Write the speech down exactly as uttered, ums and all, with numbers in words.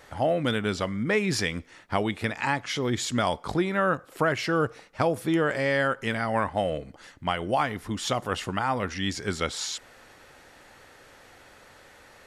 home, and it is amazing how we can actually smell cleaner, fresher, healthier air in our home. My wife, who suffers from allergies, is a